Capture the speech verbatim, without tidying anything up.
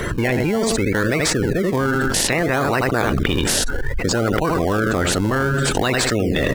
The ideal speaker makes his big words stand out like mouthpiece. His unimportant words are submerged like stream bed.